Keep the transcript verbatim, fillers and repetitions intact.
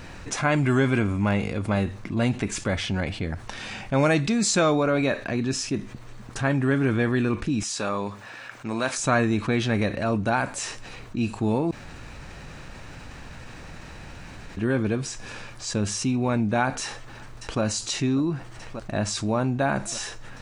time derivative of my of my length expression right here. And when I do so, what do I get? I just get time derivative of every little piece. So on the left side of the equation, I get L dot equal derivatives. So C one dot plus two S one dot